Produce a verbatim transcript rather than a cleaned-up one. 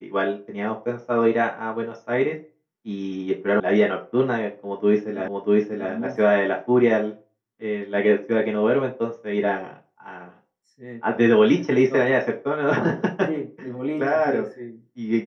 igual teníamos pensado ir a, a Buenos Aires y explorar la vida nocturna, como tú dices, la, como tú dices, la, la ciudad Hermoso. de la furia, el- eh, la que- ciudad que no duerme, entonces ir a, a, Sí, a de boliche le dicen allá, fiestón. ¿cierto? ¿No? Sí, el boliche, sí, Claro. sí. Y